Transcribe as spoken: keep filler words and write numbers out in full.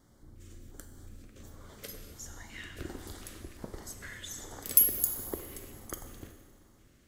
So I have this purse.